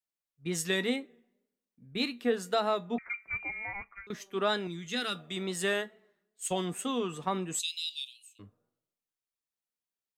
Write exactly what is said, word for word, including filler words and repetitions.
Bizleri bir kez daha bu oluşturan Yüce Rabbimize sonsuz hamdü senalar olsun.